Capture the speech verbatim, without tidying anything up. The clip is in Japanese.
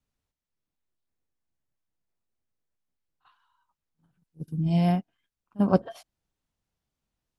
ですね。私、